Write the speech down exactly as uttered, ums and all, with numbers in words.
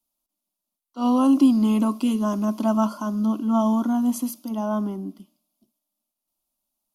Todo el dinero que gana trabajando lo ahorra desesperadamente.